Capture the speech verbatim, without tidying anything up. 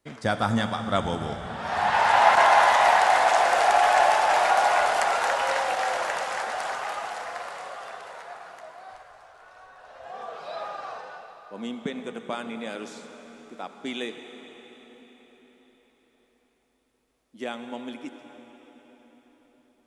jatahnya Pak Prabowo. Pemimpin ke depan ini harus kita pilih yang memiliki